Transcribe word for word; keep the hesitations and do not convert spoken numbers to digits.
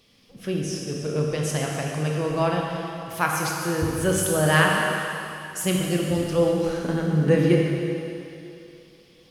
Foi isso, eu, eu pensei, ok, como é que eu agora faço este desacelerar sem perder o controle da vida?